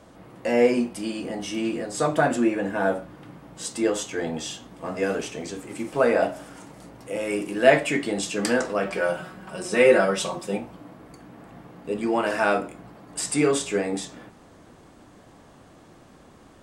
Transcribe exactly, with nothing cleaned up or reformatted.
A, D, and G, and sometimes we even have steel strings on the other strings. If, if you play a, a electric instrument like a, a Zeta or something, then you want to have steel strings.